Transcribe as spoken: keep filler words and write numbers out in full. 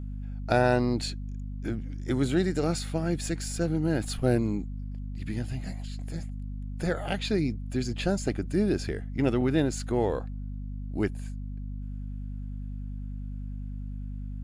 And it was really the last five, six, seven minutes when you began thinking, they're actually, there's a chance they could do this here. You know, they're within a score with